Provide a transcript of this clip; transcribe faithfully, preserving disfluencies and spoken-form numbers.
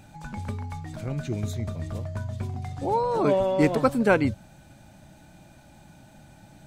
다람쥐 원숭이 가봐. 오, 얘 똑같은 자리